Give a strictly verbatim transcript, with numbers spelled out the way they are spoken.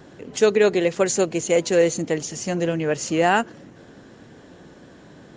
Yo creo que el esfuerzo que se ha hecho de descentralización de la universidad